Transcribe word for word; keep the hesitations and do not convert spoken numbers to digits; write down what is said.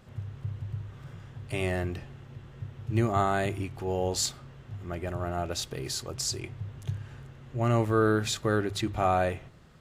and new I equals, am I going to run out of space? Let's see. one over square root of two pi